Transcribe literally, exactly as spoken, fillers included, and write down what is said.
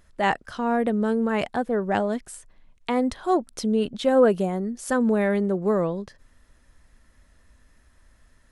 that card among my other relics, and hoped to meet Joe again somewhere in the world.